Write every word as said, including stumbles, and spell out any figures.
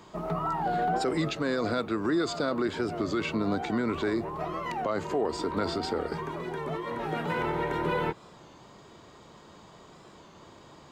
So each male had to re-establish his position in the community by force if necessary.